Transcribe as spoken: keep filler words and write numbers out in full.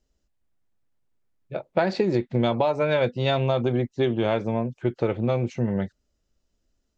Ya ben şey diyecektim ya, bazen evet iyi yanlar da biriktirebiliyor, her zaman kötü tarafından düşünmemek.